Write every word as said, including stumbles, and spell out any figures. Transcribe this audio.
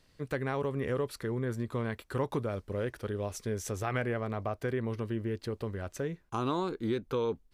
tak na úrovni Európskej únie vznikol nejaký Crocodile projekt, ktorý vlastne sa zameriava na batérie. Možno vy viete o tom viacej? Áno, je to